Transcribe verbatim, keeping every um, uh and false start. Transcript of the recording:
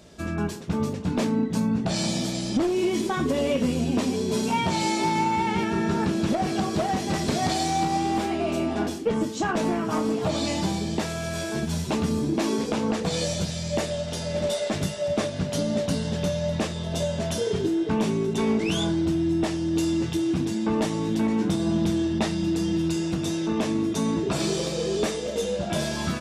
Please, my baby, yeah. Take no breath and it's a Charlie Brown on the old man.